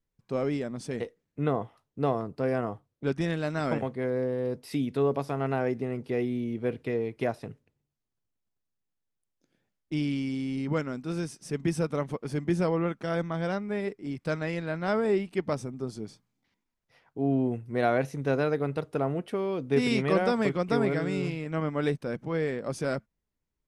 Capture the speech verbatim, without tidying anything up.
Todavía, no sé. Eh, no, no, todavía no. Lo tiene en la Es nave. como que sí, todo pasa en la nave y tienen que ahí ver qué, qué hacen. Y bueno, entonces se empieza a transfo- se empieza a volver cada vez más grande y están ahí en la nave. ¿Y qué pasa entonces? Uh, mira, a ver sin tratar de contártela mucho de Sí, primera, contame, porque contame que a igual. mí no me molesta. Después, o sea,